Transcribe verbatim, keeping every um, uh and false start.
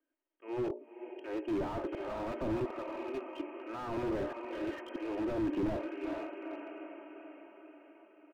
तो क्या है कि याद कर रहा हूँ तो हम कितना हम लोग होगा